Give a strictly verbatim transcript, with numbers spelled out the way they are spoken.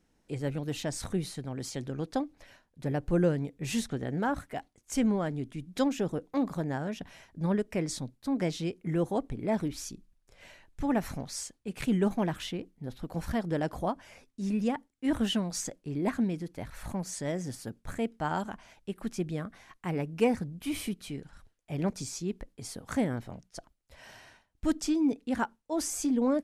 les avions de chasse russes dans le ciel de l'OTAN, de la Pologne jusqu'au Danemark, témoignent du dangereux engrenage dans lequel sont engagés l'Europe et la Russie. Pour la France, écrit Laurent Larcher, notre confrère de La Croix, il y a urgence et l'armée de terre française se prépare, écoutez bien, à la guerre du futur. Elle anticipe et se réinvente. Poutine ira aussi loin